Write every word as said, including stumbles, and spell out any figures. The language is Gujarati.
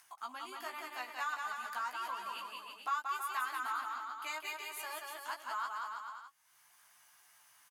અમલીકરણ કરતા અધિકારીઓને પાકિસ્તાનમાં કેવિટી સર્ચ અથવા